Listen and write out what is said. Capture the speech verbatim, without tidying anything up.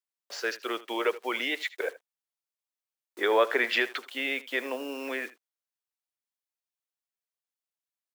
nossa estrutura política, eu acredito que, que não